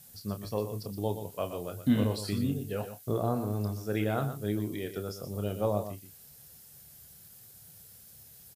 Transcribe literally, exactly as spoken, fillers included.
som napísal dokonca blog o favele, mm. o Rosíni, ide o... Áno, áno, z Ria, v Riu je teda samozrejme veľa tých